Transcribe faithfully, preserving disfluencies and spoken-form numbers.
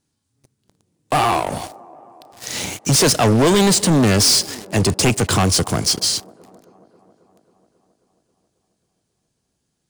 Wow. He says a willingness to miss and to take the consequences.